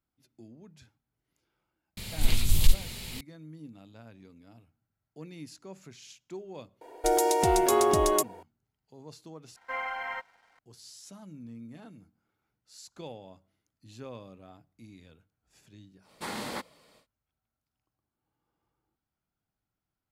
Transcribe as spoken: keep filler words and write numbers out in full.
ord. Är verkligen mina lärjungar? Och ni ska förstå. Och vad står det? Och sanningen ska göra er fria.